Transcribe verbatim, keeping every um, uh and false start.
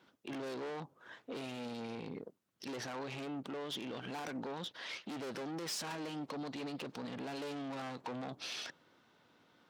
y luego eh, les hago ejemplos y los largos y de dónde salen, cómo tienen que poner la lengua, cómo